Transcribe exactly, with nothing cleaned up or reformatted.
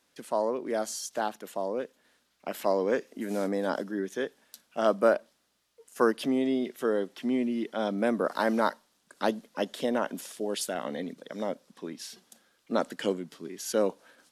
to follow it. We ask staff to follow it. I follow it, even though I may not agree with it. Uh, but for a community, for a community uh, member, I'm not, I, I cannot enforce that on anybody. I'm not the police. I'm not the COVID police. So